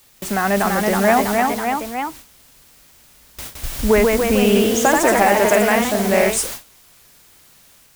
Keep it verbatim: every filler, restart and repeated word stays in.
It's mounted on the D I N rail, rail, rail, rail. With, with the sensor heads, as I mentioned, there's